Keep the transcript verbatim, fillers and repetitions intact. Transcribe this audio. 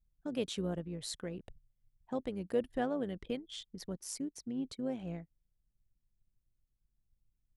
I'll get you out of your scrape. Helping a good fellow in a pinch is what suits me to a hair."